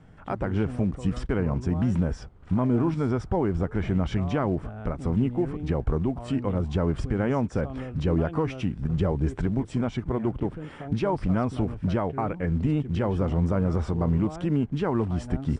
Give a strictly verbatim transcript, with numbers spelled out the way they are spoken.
a także funkcji wspierającej biznes. Mamy różne zespoły w zakresie naszych działów, pracowników, dział produkcji oraz działy wspierające, dział jakości, dział dystrybucji naszych produktów, dział finansów, dział R and D, dział zarządzania zasobami ludzkimi, dział logistyki.